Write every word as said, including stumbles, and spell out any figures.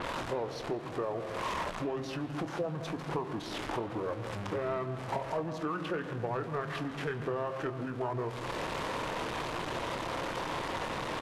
uh, spoke about was your Performance with Purpose program. And uh, I was very taken by it and actually came back and we run a